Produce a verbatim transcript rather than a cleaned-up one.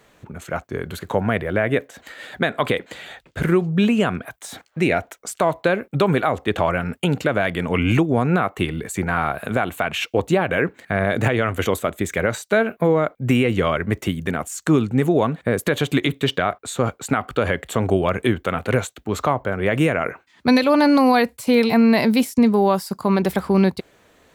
för att du ska komma i det läget. Men okej, okay. Problemet det är att stater, de vill alltid ta den enkla vägen och låna till sina välfärdsåtgärder. Det här gör de förstås för att fiska röster, och det gör med tiden att skuldnivån stretchas till yttersta så snabbt och högt som går utan att röstboskapen reagerar. Men när lånen når till en viss nivå så kommer deflation ut.